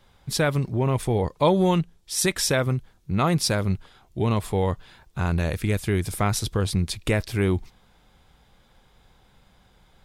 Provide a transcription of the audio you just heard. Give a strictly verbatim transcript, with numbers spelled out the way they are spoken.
seven one oh four. oh one six seven nine seven one oh four. And uh, if you get through, the fastest person to get through